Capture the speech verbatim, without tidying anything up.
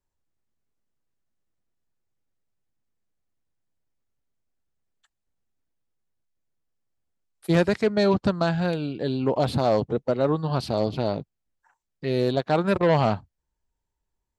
Fíjate que me gusta más el, el lo- asado, preparar unos asados, o sea, eh, la carne roja.